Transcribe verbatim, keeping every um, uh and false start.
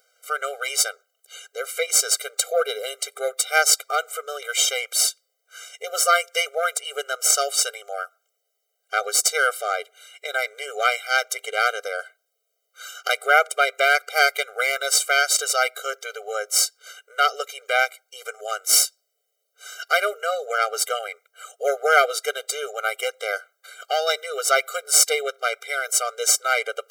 for no reason, their faces contorted into grotesque, unfamiliar shapes. It was like they weren't even themselves anymore. I was terrified, and I knew I had to get out of there. I grabbed my backpack and ran as fast as I could through the woods, not looking back even once. I don't know where I was going, or where I was going to do when I get there. All I knew is I couldn't stay with my parents on this night, or the